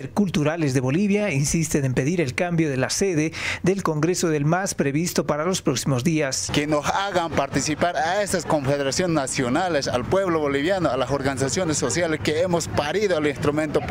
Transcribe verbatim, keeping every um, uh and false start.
Culturales de Bolivia insisten en pedir el cambio de la sede del Congreso del M A S previsto para los próximos días. Que nos hagan participar a estas confederaciones nacionales, al pueblo boliviano, a las organizaciones sociales que hemos parido el instrumento